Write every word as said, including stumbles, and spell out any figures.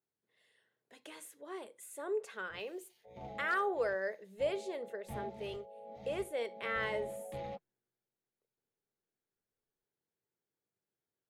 But guess what? Sometimes our vision for something isn't as